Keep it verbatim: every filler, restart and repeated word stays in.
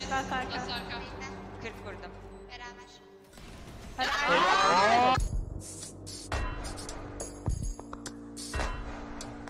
Kalk arka. kırk vurdum. Beraber. Beraber.